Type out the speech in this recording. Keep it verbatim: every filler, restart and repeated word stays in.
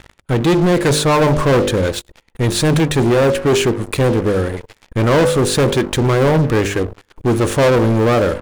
I did make a solemn protest, and sent it to the Archbishop of Canterbury, and also sent it to my own bishop with the following letter.